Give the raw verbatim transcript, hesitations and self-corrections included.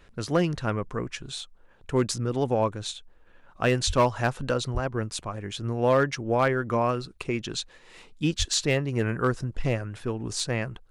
As laying time approaches, towards the middle of August, I install half a dozen labyrinth spiders in the large wire gauze cages, each standing in an earthen pan filled with sand.